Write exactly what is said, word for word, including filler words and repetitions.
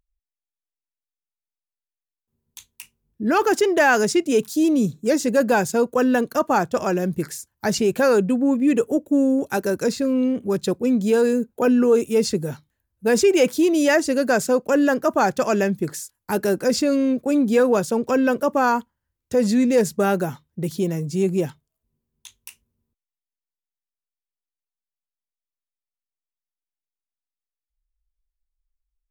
Lokacin da Rashid Yekini ya shiga gasar ƙwallon ƙafa ta Olympics a shekarar dubu biyu da uku a ƙarƙashin wacce ƙungiyar ƙwallo ya shiga? Rashid Yekini ya shiga gasar ƙwallon ƙafa ta Olympics a ƙarƙashin ƙungiyar wasan ƙwallon ƙafa ta Julius Berger da ke Najeriya.